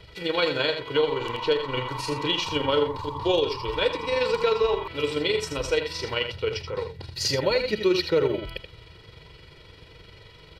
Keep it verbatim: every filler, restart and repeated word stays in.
внимание на эту клевую, замечательную, эгоцентричную мою футболочку. Знаете, где я ее заказал? Разумеется, на сайте всемайки точка ру. всемайки точка ру